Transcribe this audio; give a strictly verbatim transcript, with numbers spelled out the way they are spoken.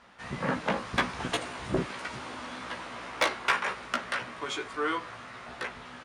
Push it through.